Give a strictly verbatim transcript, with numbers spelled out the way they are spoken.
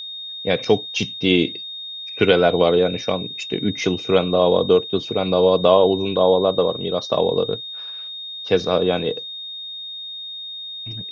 Ya çok ciddi süreler var yani şu an işte üç yıl süren dava, dört yıl süren dava, daha uzun davalar da var, miras davaları. Keza yani